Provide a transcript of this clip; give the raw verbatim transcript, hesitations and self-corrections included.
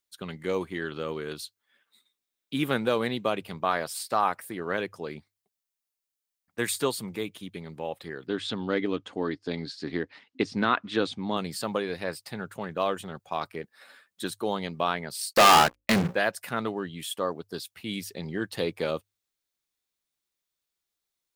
is going to go here, though, is even though anybody can buy a stock theoretically, there's still some gatekeeping involved here. There's some regulatory things to here. It's not just money. Somebody that has ten or twenty dollars in their pocket just going and buying a stock. And that's kind of where you start with this piece and your take of